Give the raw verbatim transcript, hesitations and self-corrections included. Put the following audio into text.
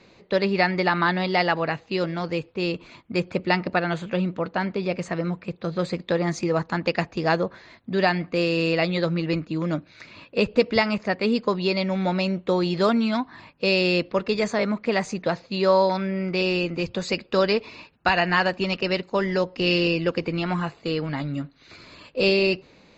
sectores irán de la mano en la elaboración, ¿no?, de este, de este plan, que para nosotros es importante, ya que sabemos que estos dos sectores han sido bastante castigados durante el año dos mil veintiuno. Este plan estratégico viene en un momento idóneo eh, porque ya sabemos que la situación de, de estos sectores para nada tiene que ver con lo que, lo que teníamos hace un año. Eh,